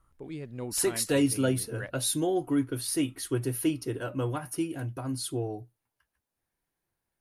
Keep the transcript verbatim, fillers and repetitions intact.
But we had no time. Six days later, regret. a small group of Sikhs were defeated at Mewati and Banswal.